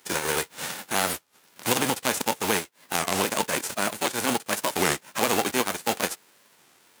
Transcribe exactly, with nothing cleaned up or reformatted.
today, really. Um, a lot of big multiplayer support for Wii. Uh, I want to get updates. Uh, unfortunately, there's no multiplayer support for Wii. However, what we do have is four player